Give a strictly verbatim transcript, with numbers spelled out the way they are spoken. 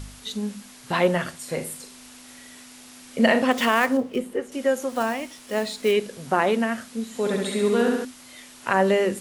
Weihnachtsfest. In ein paar Tagen ist es wieder soweit. Da steht Weihnachten vor der Türe. Alle